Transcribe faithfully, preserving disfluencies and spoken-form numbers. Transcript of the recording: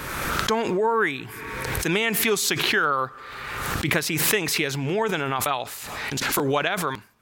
Don't worry. The man feels secure because he thinks he has more than enough wealth for whatever